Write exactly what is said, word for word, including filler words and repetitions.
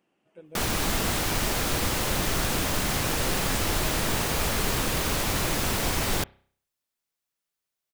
left.